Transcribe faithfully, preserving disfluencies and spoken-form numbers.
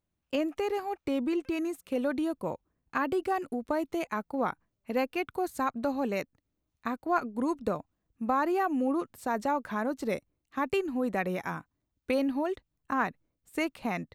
ᱮᱱᱛᱮᱨᱮᱦᱚᱸ table tennis ᱠᱷᱮᱞᱚᱸᱰᱤᱭᱟᱹ ᱠᱚ ᱟᱹᱰᱤᱜᱟᱱ ᱩᱯᱟᱹᱭᱛᱮ ᱟᱠᱚᱣᱟᱜ ᱨᱮᱠᱮᱴ ᱠᱚ ᱥᱟᱵ ᱫᱚᱦᱚ ᱞᱮᱫ, ᱟᱠᱚᱣᱟᱜ ᱜᱨᱩᱯ ᱫᱚ ᱵᱟᱨᱭᱟ ᱢᱩᱲᱩᱫ ᱥᱟᱡᱟᱣ ᱜᱷᱟᱨᱚᱸᱡᱽ ᱨᱮ ᱦᱟᱹᱴᱤᱧ ᱦᱩᱭ ᱫᱟᱲᱮᱭᱟᱜᱼᱟ, ᱯᱮᱱᱦᱳᱞᱰ ᱟᱨ ᱥᱮᱠᱦᱮᱱᱰ ᱾